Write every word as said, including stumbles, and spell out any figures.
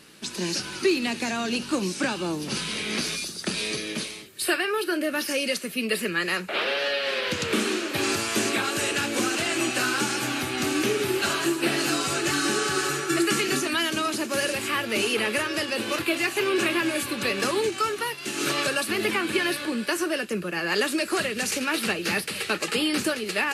Ostras, vine, Carol, y comprova-ho. Sabemos dónde vas a ir este fin de semana. Cadena cuarenta. Este fin de semana no vas a poder dejar de ir a Gran Velvet porque te hacen un regalo estupendo, un compact con las veinte canciones puntazo de la temporada, las mejores, las que más bailas. Paco Pil, Tony Drag.